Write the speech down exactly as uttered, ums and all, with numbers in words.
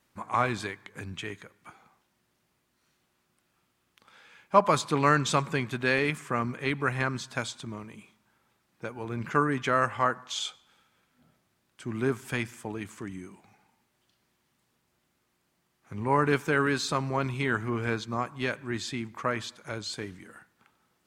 Isaac and Jacob. Help us to learn something today from Abraham's testimony that will encourage our hearts to live faithfully for you. And Lord, if there is someone here who has not yet received Christ as Savior,